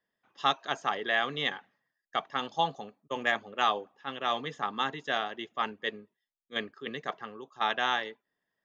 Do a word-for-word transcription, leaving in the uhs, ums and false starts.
พักอาศัยแล้วเนี่ยกับทางห้องของโรงแรมของเราทางเราไม่สามารถที่จะ refund เป็นเงินคืนให้กับทางลูกค้าได้